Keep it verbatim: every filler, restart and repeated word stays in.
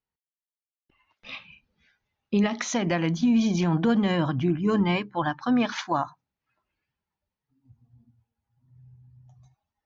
Il accède à la division d'honneur du Lyonnais pour la première fois.